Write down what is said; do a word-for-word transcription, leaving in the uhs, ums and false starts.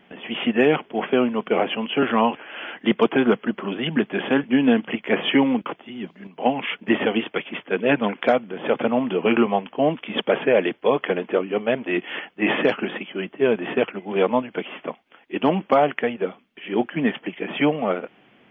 suicidaire pour faire une opération de ce genre. L'hypothèse la plus plausible était celle d'une implication d'une branche des services pakistanais dans le cadre d'un certain nombre de règlements de compte qui se passaient à l'époque à l'intérieur même des, des cercles sécuritaires et des cercles gouvernants du Pakistan. Et donc pas Al-Qaïda. J'ai aucune explication euh,